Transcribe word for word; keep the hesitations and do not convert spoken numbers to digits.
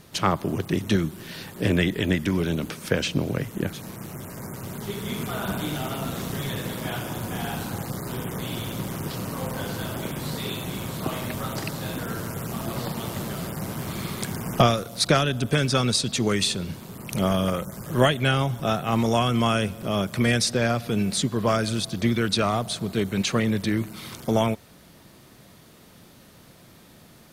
top of what they do, and they and they do it in a professional way. Yes. Can you uh, be on the screen as you have in the past with the protests that we've seen? You saw you front and center a couple months ago. Uh, Scott, it depends on the situation. Uh, right now, uh, I'm allowing my uh, command staff and supervisors to do their jobs, what they've been trained to do, along with